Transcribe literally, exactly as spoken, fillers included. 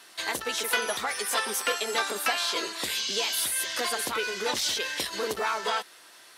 I speak shit from the heart, it's like I'm spitting a confession. Yes, cause I'm spitting real shit. When rah rah